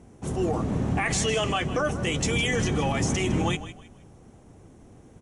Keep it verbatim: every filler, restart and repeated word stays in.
Four. Actually, on my birthday two years ago, I stayed in Wayne.